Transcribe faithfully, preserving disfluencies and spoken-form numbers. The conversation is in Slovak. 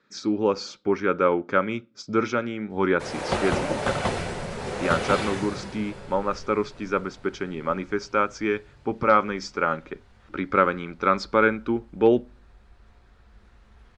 súhlas s požiadavkami s držaním horiacich sviec v rukách. Ján Čarnogórský mal na starosti zabezpečenie manifestácie po právnej stránke. Pripravením transparentu bol